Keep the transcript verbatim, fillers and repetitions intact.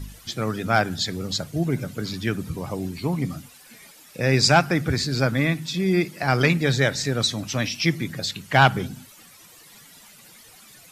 Extraordinário de Segurança Pública, presidido pelo Raul Jungmann, é exata e precisamente, além de exercer as funções típicas que cabem